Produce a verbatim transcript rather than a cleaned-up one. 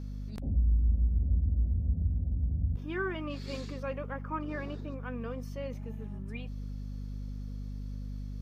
hear anything because I don't I can't hear anything Unknown says because the re